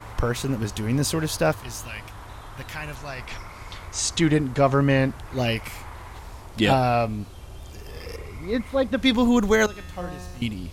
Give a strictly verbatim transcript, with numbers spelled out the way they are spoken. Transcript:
person that was doing this sort of stuff is like the kind of like student government, like, yeah. Um, it's like the people who would wear like a TARDIS beanie,